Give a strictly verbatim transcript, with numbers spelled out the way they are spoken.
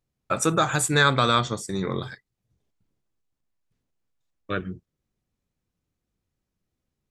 اتصدق حاسس ان هي عدى عليها عشر سنين ولا حاجه. طيب.